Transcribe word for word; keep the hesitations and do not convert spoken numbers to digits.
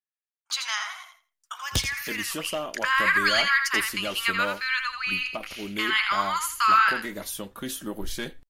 Émission ça, Wakabea, au signal sonore, patronné par la congrégation Christ le Rocher.